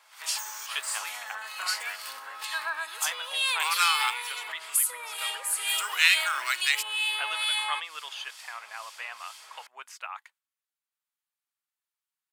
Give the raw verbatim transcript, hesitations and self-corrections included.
should tell you how to use it. I'm an old-time history who just recently rediscovered through anger like they I live in a crummy little shit town in Alabama called Woodstock.